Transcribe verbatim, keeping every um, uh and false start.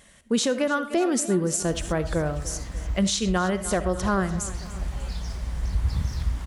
We shall get on famously with such bright girls." And she nodded several times.